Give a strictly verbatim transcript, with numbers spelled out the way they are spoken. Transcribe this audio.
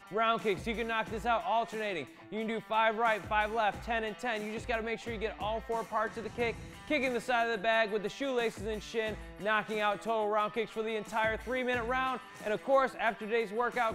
Round kicks, you can knock this out alternating. You can do five right, five left, ten and ten. You just gotta make sure you get all four parts of the kick, kicking the side of the bag with the shoelaces and shin, knocking out total round kicks for the entire three minute round. And of course, after today's workout,